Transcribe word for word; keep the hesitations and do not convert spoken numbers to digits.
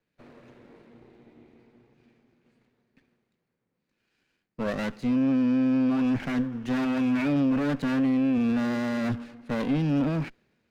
وأتموا الحج والعمرة لله فإن